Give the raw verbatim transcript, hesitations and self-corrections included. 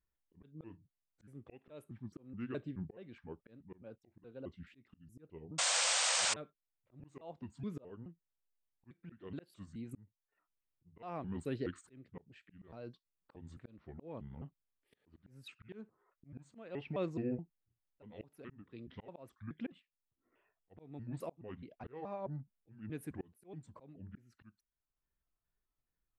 diesen Podcast nicht mit so einem negativen Beigeschmack beenden, weil wir jetzt auch relativ viel kritisiert haben. Aber man muss auch dazu sagen, Rückblick an letzte Season, da haben wir solche extrem knappen Spiele halt konsequent verloren. Ne? Also dieses Spiel muss man erstmal so dann auch zu Ende bringen. Klar war es glücklich, aber man muss auch mal die Eier haben, um in eine Situation zu kommen, um dieses Glück